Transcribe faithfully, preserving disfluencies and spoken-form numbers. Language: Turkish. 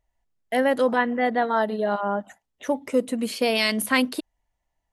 Evet, o bende de var ya. Çok, çok kötü bir şey yani. Sanki